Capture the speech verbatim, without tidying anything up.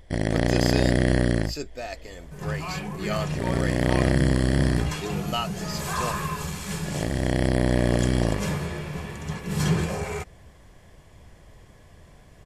Put this in, sit back and embrace beyond your great heart. It will not disappoint.